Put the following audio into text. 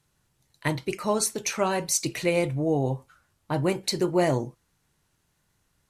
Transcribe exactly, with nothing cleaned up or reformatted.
And because the tribes declared war, I went to the well.